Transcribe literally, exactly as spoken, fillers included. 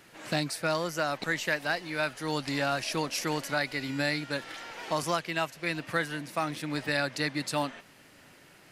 Thanks, fellas. I uh, appreciate that. You have drawn the uh, short straw today, getting me, but I was lucky enough to be in the President's function with our debutante